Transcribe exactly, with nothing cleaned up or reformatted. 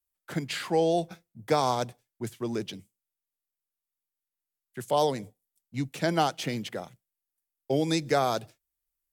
control God with religion. If you're following, you cannot change God. Only God